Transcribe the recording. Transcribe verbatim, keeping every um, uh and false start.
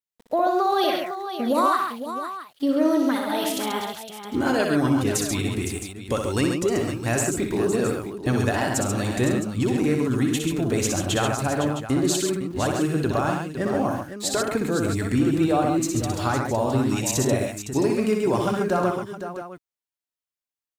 Or a lawyer. Why? Why? You ruined my life, Dad. Not everyone gets B two B, but LinkedIn has the people who do. And with ads on LinkedIn, you'll be able to reach people based on job title, industry, likelihood to buy, and more. Start converting your B two B audience into high-quality leads today. We'll even give you a one hundred dollars